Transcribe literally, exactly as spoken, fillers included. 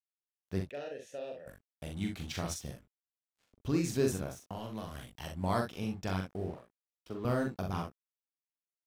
that God is sovereign and you can trust Him. Please visit us online at mark inc dot org to learn about